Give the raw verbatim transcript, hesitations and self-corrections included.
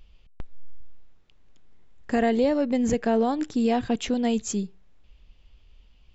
королева бензоколонки я хочу найти